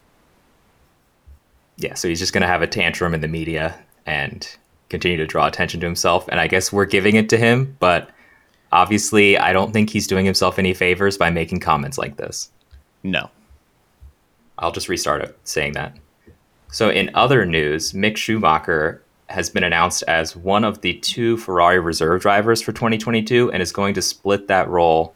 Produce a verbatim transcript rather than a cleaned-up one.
Yeah, so he's just going to have a tantrum in the media and continue to draw attention to himself. And I guess we're giving it to him, but obviously I don't think he's doing himself any favors by making comments like this. No. I'll just restart it saying that. So in other news, Mick Schumacher has been announced as one of the two Ferrari reserve drivers for twenty twenty-two and is going to split that role